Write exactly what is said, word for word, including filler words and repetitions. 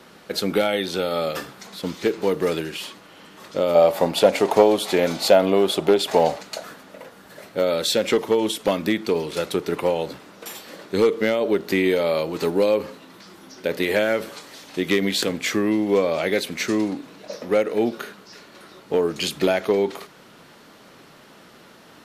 Had some guys, uh, some Pit Boy brothers uh, from Central Coast and San Luis Obispo. Uh, Central Coast Banditos, that's what they're called. They hooked me up with the uh, with the rub that they have. They gave me some true, uh, I got some true red oak or just black oak.